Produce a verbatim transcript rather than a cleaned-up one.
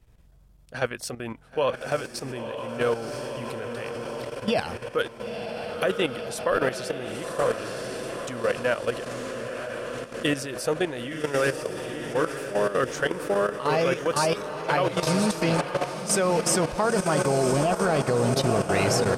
have it something, well, have it something that you know you can obtain. Yeah. But I think a Spartan race is something that you could probably just do right now. Like, is it something that you even really have to work for or train for? Or I, like, what's, I, I do think, so, so part of my goal, whenever I go into a race or